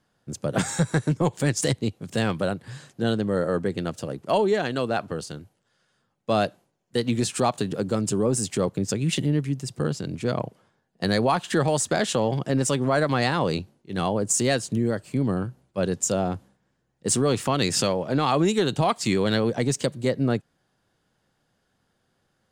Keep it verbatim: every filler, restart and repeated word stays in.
But no offense to any of them, but none of them are, are big enough to like, oh yeah, I know that person. But that you just dropped a, a Guns N' Roses joke, and it's like, you should interview this person, Joe. And I watched your whole special, and it's like right up my alley. You know, it's yeah, it's New York humor, but it's uh, it's really funny. So I know I was eager to talk to you, and I, I just kept getting like.